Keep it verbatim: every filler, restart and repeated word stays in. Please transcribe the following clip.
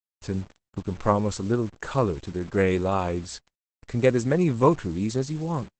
who can promise a little color to their gray lives, can get as many votaries as he wants.